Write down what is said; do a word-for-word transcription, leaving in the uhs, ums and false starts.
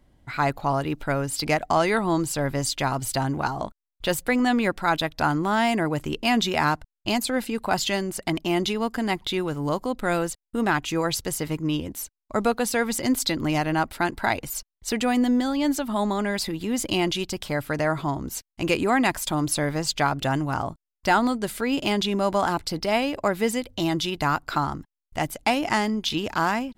high-quality pros to get all your home service jobs done well. Just bring them your project online or with the Angie app, answer a few questions, and Angie will connect you with local pros who match your specific needs. Or book a service instantly at an upfront price. So join the millions of homeowners who use Angie to care for their homes and get your next home service job done well. Download the free Angie mobile app today or visit Angie dot com. That's A N G I